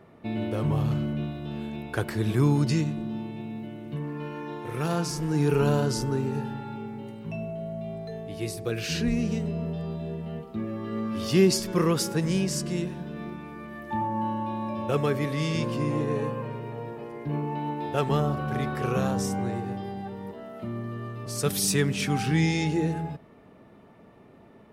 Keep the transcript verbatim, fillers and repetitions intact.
Дома, как и люди, разные-разные. Есть большие, есть просто низкие, дома великие, дома прекрасные, совсем чужие.